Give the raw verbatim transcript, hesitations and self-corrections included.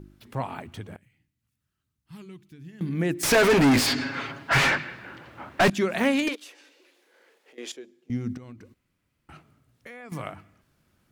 pride today. I looked at him, mid-seventies. At your age? He said, you don't ever